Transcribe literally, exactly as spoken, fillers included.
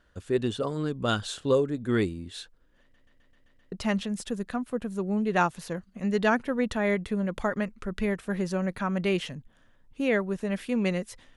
if it is only by slow degrees. Attentions to the comfort of the wounded officer, and the doctor retired to an apartment prepared for his own accommodation. Here, within a few minutes,